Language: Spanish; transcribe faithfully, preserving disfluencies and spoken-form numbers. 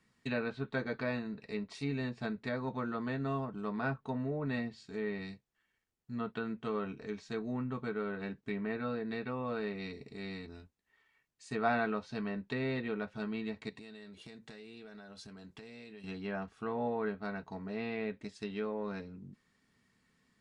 Mira, resulta que acá en, en Chile, en Santiago por lo menos, lo más común es, eh, no tanto el, el segundo, pero el primero de enero eh, el- se van a los cementerios, las familias que tienen gente ahí van a los cementerios, y llevan flores, van a comer, qué sé yo. eh,